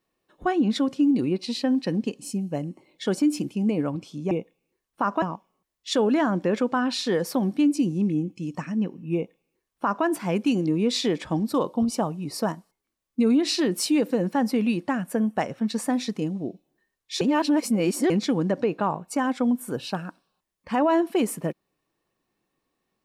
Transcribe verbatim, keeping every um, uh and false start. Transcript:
欢迎收听纽约之声整点新闻。首先请听内容提要。法官首辆德州巴士送边境移民抵达纽约。法官裁定纽约市重做公校预算。纽约市七月份犯罪率大增 百分之三十点五。镇压生连志文的被告家中自杀。台湾 Face 的